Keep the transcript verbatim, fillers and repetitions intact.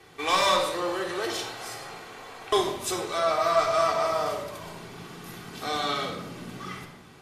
laws or regulations. So, so uh, uh, uh, uh, uh